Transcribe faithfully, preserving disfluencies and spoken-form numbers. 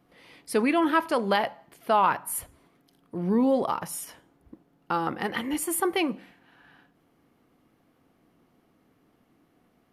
So we don't have to let thoughts rule us. Um, and, and this is something